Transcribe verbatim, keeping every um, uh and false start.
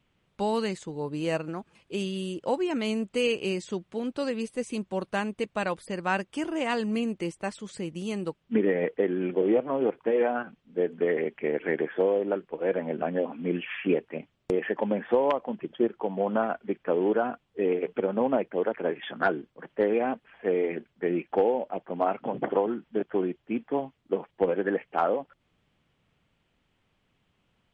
de su gobierno y obviamente eh, su punto de vista es importante para observar qué realmente está sucediendo. Mire, el gobierno de Ortega, desde que regresó él al poder en el año dos mil siete, eh, se comenzó a constituir como una dictadura, eh, pero no una dictadura tradicional. Ortega se dedicó a tomar control de toditito los poderes del Estado.